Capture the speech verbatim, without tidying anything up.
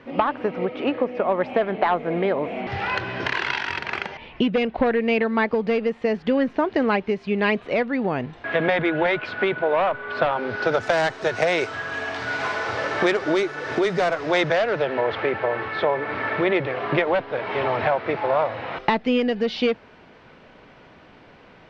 boxes, which equals to over seven thousand meals. Event coordinator Michael Davis says doing something like this unites everyone. It maybe wakes people up some to the fact that, hey, we, we, we've got it way better than most people, so we need to get with it, you know, and help people out. At the end of the shift,